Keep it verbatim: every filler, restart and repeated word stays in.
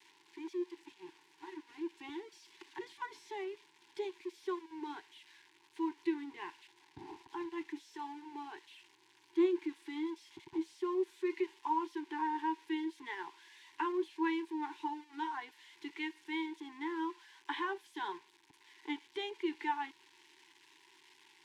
Fishy to feed. By the way, Vince, I just want to say thank you so much for doing that. I like you so much. Thank you, Vince. It's so freaking awesome that I have Vince now. I was waiting for my whole life to get Vince, and now I have some. And thank you, guys.